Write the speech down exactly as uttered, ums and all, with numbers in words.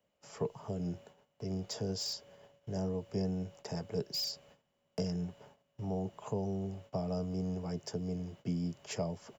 Flocon Dentures Neurobion Tablets and Mecobalamin Vitamin B twelve